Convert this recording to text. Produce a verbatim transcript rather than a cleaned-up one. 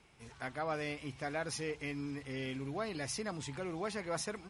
acaba de instalarse en eh, el Uruguay, en la escena musical uruguaya, que va a ser